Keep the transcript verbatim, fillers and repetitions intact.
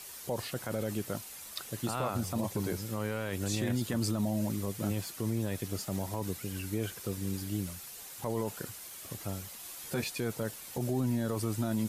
Porsche Carrera G T. Taki A, sławny samochód jest. Ojej, no z silnikiem nie, z Le Mans i w ogóle. Nie wspominaj tego samochodu, przecież wiesz, kto w nim zginął. Paul Walker. To tak. Jesteście tak ogólnie rozeznani